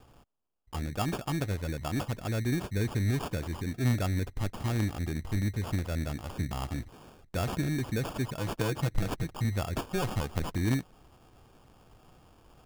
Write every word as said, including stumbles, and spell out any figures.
Eine ganz andere Relevanz hat allerdings, welche Muster sich im Umgang mit Parteien an den politischen Rändern offenbaren. Das nämlich lässt sich aus welcher Perspektive als Vorteil verstehen,